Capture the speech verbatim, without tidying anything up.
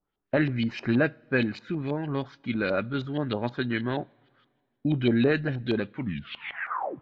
Elvis l'appelle souvent lorsqu'il a besoin de renseignements ou de l'aide de la police.